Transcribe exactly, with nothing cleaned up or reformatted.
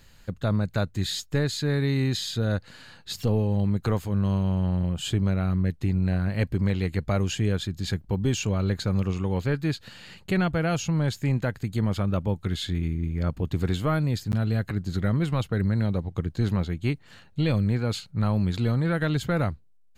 Επτά μετά τις τέσσερις, στο μικρόφωνο σήμερα με την επιμέλεια και παρουσίαση της εκπομπής ο Αλέξανδρος Λογοθέτης, και να περάσουμε στην τακτική μας ανταπόκριση από τη Βρισβάνη. Στην άλλη άκρη της γραμμής μας περιμένει ο ανταποκριτής μας εκεί, Λεωνίδας Ναούμης. Λεωνίδα, καλησπέρα.